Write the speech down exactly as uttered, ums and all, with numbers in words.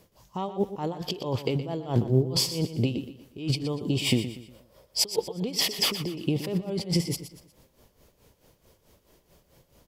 how a lack of Egba land worsened the age-long issue. So on this fateful day in February twenty sixteen,